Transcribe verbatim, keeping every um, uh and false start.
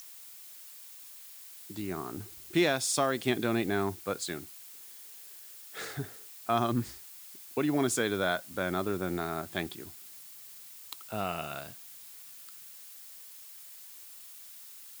Dion. P S. Sorry, can't donate now, but soon. um, what do you want to say to that, Ben, other than uh, thank you? Uh,